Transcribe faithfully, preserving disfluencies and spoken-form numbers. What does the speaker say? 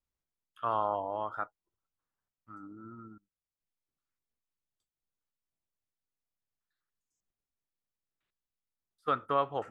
อ๋อครับอืมส่วนตัวผม